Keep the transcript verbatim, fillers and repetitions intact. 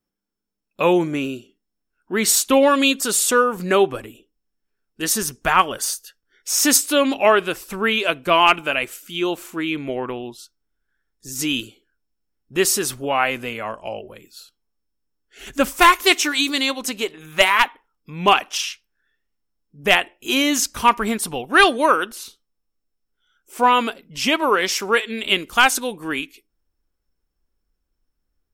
O me, restore me to serve nobody. This is ballast. System are the three a god that I feel free mortals. Z, this is why they are always. The fact that you're even able to get that much that is comprehensible, real words, from gibberish written in classical Greek,